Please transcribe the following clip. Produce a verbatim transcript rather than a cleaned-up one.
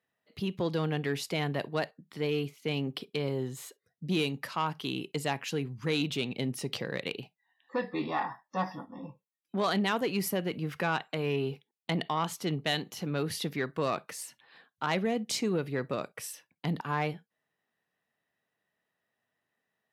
people don't understand that what they think is being cocky is actually raging insecurity. Could be, yeah, definitely. Well, and now that you said that you've got a an Austen bent to most of your books, I read two of your books, and I